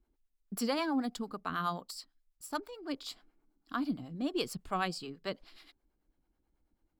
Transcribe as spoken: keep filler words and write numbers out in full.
Today I want to talk about something which, I don't know, maybe it surprised you, but